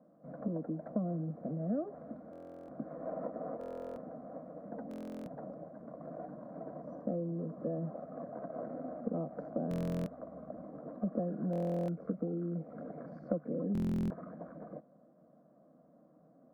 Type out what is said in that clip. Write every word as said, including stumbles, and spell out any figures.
Will be fine for now. Same with the larkspur. I don't want to be soggy.